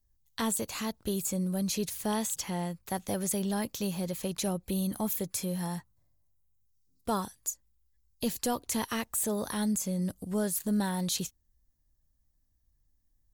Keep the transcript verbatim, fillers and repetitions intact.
as it had beaten when she'd first heard that there was a likelihood of a job being offered to her. But if Doctor Axel Anton was the man she